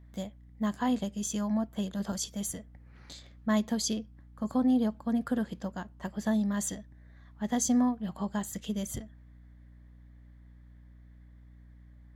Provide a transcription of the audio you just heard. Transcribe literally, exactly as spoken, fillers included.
って長い歴史を持っている都市です。毎年、ここに旅行に来る人がたくさんいます。私も旅行が好きです。